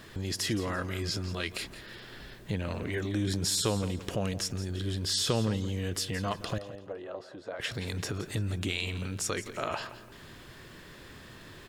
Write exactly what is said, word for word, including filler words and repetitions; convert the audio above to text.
these two armies, and like, you know, you're losing so many points and you're losing so many units, and you're not playing anybody else who's actually into the in the game, and it's like, uh